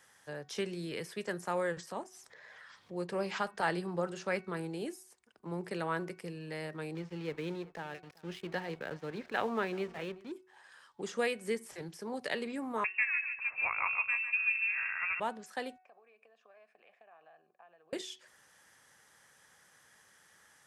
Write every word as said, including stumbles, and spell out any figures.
chili sweet and sour sauce، وتروحي حاطة عليهم برضه شوية مايونيز. ممكن لو عندِك المايونيز الياباني بتاع السوشي ده هيبقى ظريف، لأ أو مايونيز عادي، وشوية زيت سمسم وتقلبيهم مع بعض، بس خلّي الكابوريا كده شوية في الآخر على ال على الوش.